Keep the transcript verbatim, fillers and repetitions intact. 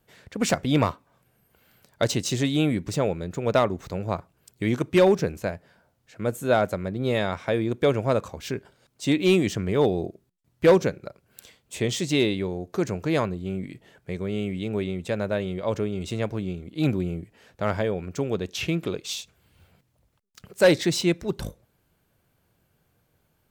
这不傻逼吗？而且其实英语不像我们中国大陆普通话有一个标准在，什么字啊怎么念啊，还有一个标准化的考试。其实英语是没有标准的，全世界有各种各样的英语，美国英语、英国英语、加拿大英语、澳洲英语、新加坡英语、印度英语，当然还有我们中国的 Chinglish。在这些不同